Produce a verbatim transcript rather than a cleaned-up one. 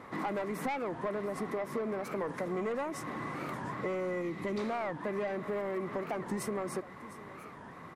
analizado cuál es la situación de las comarcas mineras, eh, con una pérdida de empleo importantísima.